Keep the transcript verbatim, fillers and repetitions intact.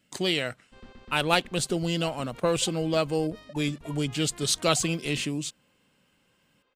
clear. I like Mister Weiner on a personal level. We, we're just discussing issues.